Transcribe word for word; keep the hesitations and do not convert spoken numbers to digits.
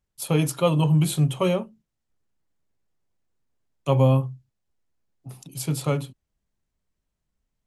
Zwar jetzt gerade noch ein bisschen teuer, aber ist jetzt halt,